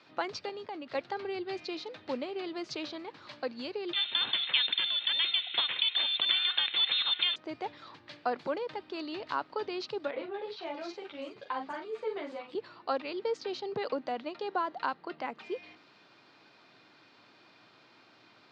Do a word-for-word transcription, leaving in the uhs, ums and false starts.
पंचकनी का निकटतम railway station Pune railway station है और ये रेलवे स्थित है और पुणे तक के लिए आपको देश के बड़े बड़े शहरों से ट्रेन आसानी से मिल जाएगी और रेलवे स्टेशन पे उतरने के बाद आपको टैक्सी